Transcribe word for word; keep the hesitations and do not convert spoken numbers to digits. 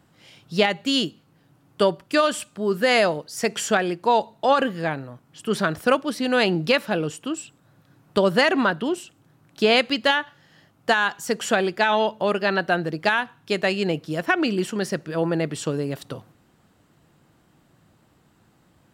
Γιατί το πιο σπουδαίο σεξουαλικό όργανο στους ανθρώπους είναι ο εγκέφαλος τους, το δέρμα τους και έπειτα τα σεξουαλικά όργανα τα ανδρικά και τα γυναικεία. Θα μιλήσουμε σε επόμενα επεισόδια γι' αυτό.